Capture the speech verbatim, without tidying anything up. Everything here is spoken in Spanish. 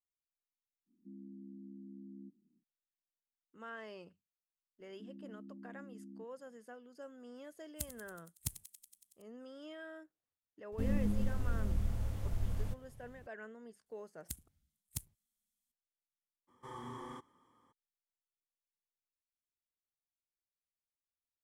Mae, le dije que no tocara mis cosas. Esa blusa es mía, Selena. Es mía. Le voy a decir a mami, porque usted solo estarme agarrando mis cosas.